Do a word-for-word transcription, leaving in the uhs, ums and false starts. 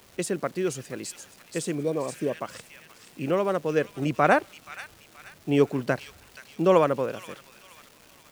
es el Partido Socialista, es Emiliano García Paje. Y no lo van a poder ni parar ni ocultar. No lo van a poder hacer.